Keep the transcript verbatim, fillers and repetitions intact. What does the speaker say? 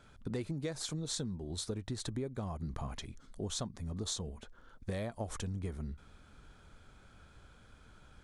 but they can guess from the symbols that it is to be a garden party, or something of the sort. They're often given.